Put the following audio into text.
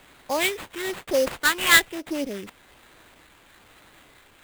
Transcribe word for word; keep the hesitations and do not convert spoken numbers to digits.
Orange juice tastes funny after two days.